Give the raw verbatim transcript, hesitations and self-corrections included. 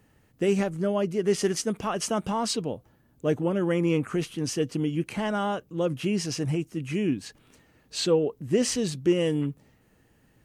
They have no idea. They said, it's not, it's not possible. Like one Iranian Christian said to me, you cannot love Jesus and hate the Jews. So this has been